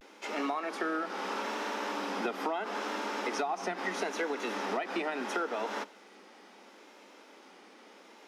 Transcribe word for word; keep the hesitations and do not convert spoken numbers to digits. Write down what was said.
and monitor the front exhaust temperature sensor, which is right behind the turbo.